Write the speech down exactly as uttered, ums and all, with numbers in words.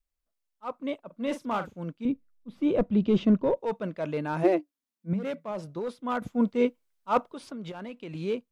आपने अपने स्मार्टफोन की उसी एप्लीकेशन को ओपन कर लेना है। मेरे पास दो स्मार्टफोन थे, आपको समझाने के लिए